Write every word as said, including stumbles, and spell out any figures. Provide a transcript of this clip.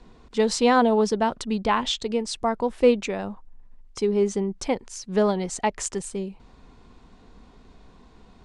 Josiana was about to be dashed against Barkilphedro, to his intense villainous ecstasy.